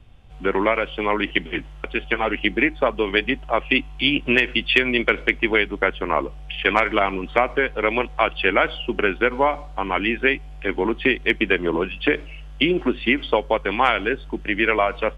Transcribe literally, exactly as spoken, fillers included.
derularea scenariului hibrid. Acest scenariu hibrid s-a dovedit a fi ineficient din perspectivă educațională. Scenariile anunțate rămân aceleași sub rezerva analizei evoluției epidemiologice, inclusiv sau poate mai ales cu privire la această